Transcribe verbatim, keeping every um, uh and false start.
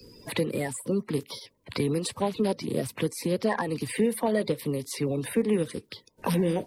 auf den ersten Blick. Dementsprechend hat die Erstplatzierte eine gefühlvolle Definition für Lyrik. Eine